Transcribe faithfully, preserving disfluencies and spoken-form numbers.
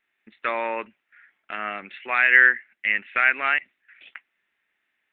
installed um, slider and side light.